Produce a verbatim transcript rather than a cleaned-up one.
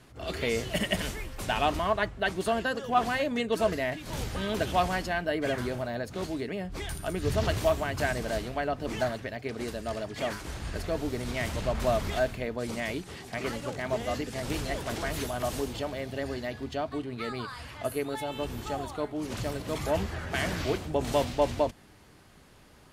โอเคด่าเราmáu đánh đánh cuộc sống tới từ khoa máy miên cuộc sống này nè từ khoa mai chan đấy bây giờ mình dùng phần này let's go buget nhé ở miên cuộc sống mình khoa mai chan này bây giờ những vai lo thơm đang ở chuyện ake bây giờ tầm đó bây giờ cuộc sống let's go buget nhảy có bờ bờ ok với nhảy hai cái này có cam bom to tiếp theo cái nhảy bằng phán dùng mà lo vui cuộc sống em theo với nhảy good job vui chuyện game ok mưa sang pro cuộc sống let's go vui cuộc sống let's go bom phán mũi bầm bầm bầm bầm